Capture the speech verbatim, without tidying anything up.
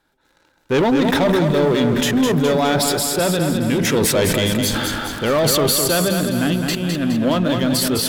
They've only covered, though, in two of their last seven neutral site games. They're also seven, nineteen, and one against the